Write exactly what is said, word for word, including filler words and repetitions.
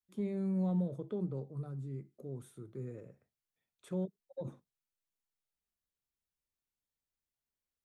近はもうほとんど同じコースで、ちょうど